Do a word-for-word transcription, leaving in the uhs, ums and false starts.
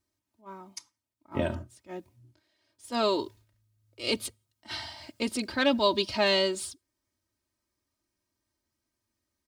Wow. Wow, Yeah. that's good. So it's it's incredible because